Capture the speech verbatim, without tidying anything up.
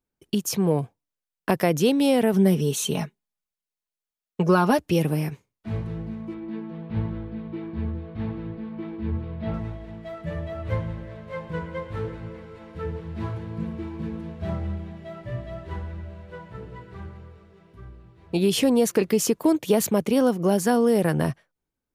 и тьму. Академия равновесия. Глава первая. Еще несколько секунд я смотрела в глаза Лерона,